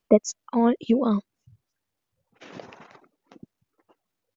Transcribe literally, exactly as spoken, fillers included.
That's all you are.